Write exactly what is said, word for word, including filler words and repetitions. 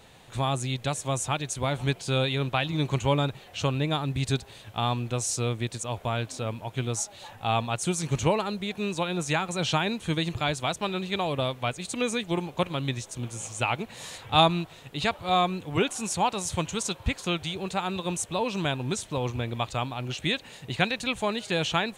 quasi das, was H T C Vive mit äh, ihren beiliegenden Controllern schon länger anbietet. Ähm, das äh, wird jetzt auch bald ähm, Oculus ähm, als zusätzlichen Controller anbieten. Soll Ende des Jahres erscheinen. Für welchen Preis weiß man noch nicht genau, oder weiß ich zumindest nicht. Wurde, konnte man mir nicht zumindest sagen. Ähm, ich habe ähm, Wilson Sword, das ist von Twisted Pixel, die unter anderem Splosion Man und Miss Splosion Man gemacht haben, angespielt. Ich kannte den Titel vorher nicht. Der erscheint